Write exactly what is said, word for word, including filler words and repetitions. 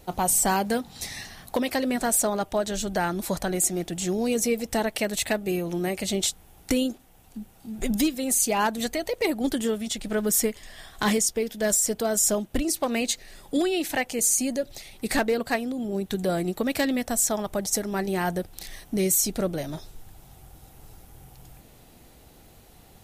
passada. Como é que a alimentação ela pode ajudar no fortalecimento de unhas e evitar a queda de cabelo, né? Que a gente tem vivenciado, já tem até pergunta de ouvinte aqui para você a respeito dessa situação, principalmente unha enfraquecida e cabelo caindo muito, Dani. Como é que a alimentação ela pode ser uma alinhada nesse problema?